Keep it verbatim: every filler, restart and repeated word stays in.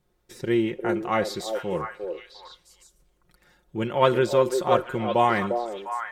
three, and ISIS four. When all results are combined,